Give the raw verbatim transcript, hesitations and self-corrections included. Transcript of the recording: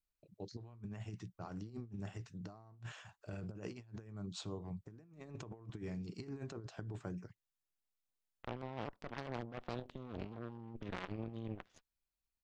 باطلبها من ناحية التعليم، من ناحية الدعم، آآ بالاقيها دايمًا بسببهم. كلمني أنت برضه يعني إيه اللي أنت بتحبه في عيلتك؟ أنا أكتر حاجة بحبها في عيلتي إنهم بيدعموني نفسيًا